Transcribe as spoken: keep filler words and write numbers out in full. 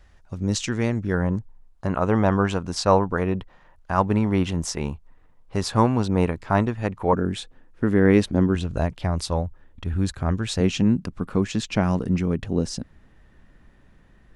of Mister Van Buren and other members of the celebrated Albany Regency. His home was made a kind of headquarters for various members of that council, to whose conversation the precocious child enjoyed to listen.